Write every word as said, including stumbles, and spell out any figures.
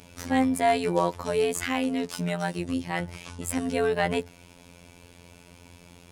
후환자의 워커의 사인을 규명하기 위한 이 삼 개월간의